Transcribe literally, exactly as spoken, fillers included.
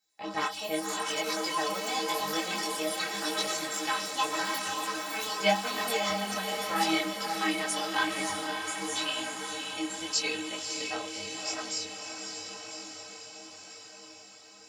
about his gift development and living the gift of consciousness stuff. Definitely depends on Brian to find out more about his coaching institute that he's developing himself.